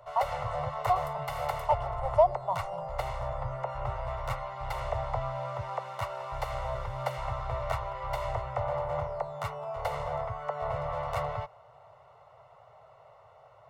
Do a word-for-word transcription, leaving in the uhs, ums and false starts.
I can do nothing. I can prevent nothing.